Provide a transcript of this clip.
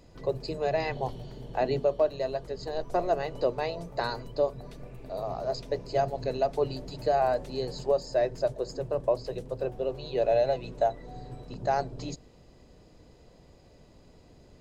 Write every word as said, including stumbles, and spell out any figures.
continueremo a riproporli all'attenzione del Parlamento, ma intanto uh, aspettiamo che la politica dia il suo assenso a queste proposte che potrebbero migliorare la vita di tanti